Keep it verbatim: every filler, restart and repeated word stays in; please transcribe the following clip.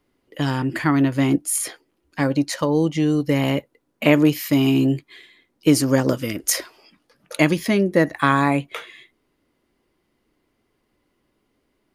um, current events. I already told you that everything is relevant. Everything that I